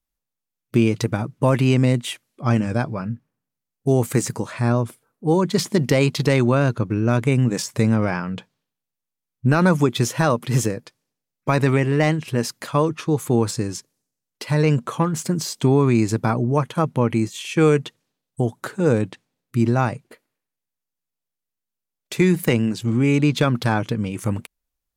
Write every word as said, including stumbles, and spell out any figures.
Be it about body image, I know that one, or physical health, or just the day-to-day work of lugging this thing around. None of which is helped, is it, by the relentless cultural forces telling constant stories about what our bodies should or could be like. Two things really jumped out at me from